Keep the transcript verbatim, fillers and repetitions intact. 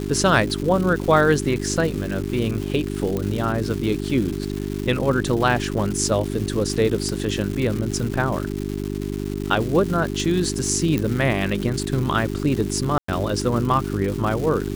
Besides, one requires the excitement of being hateful in the eyes of the accused in order to lash oneself into a state of sufficient vehemence and power. I would not choose to see the man against whom I pleaded smile as though in mockery of my word.